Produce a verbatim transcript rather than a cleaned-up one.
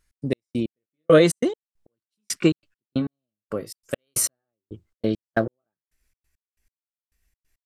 de si prefiero este o el cheesecake que tiene pues fresa y el sabor